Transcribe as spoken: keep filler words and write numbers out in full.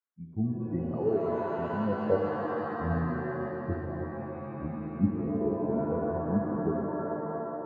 'n Punkt genau in einer Stadt, ähm, beschreiben, ja? Nicht irgendwo, sondern einfach 'n Punkt, wo